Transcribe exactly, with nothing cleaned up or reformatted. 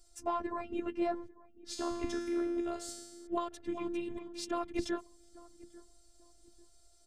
What's bothering you again? Stop interfering with us. What do you mean, stop interfering?